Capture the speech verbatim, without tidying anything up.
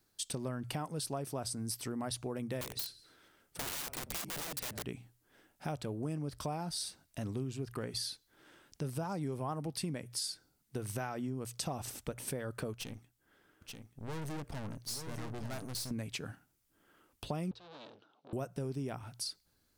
to learn countless life lessons through my sporting days. From how to compete with integrity, how to win with class and lose with grace, the value of honorable teammates, the value of tough but fair coaching, worthy opponents that are relentless in nature, playing to win, what though the odds.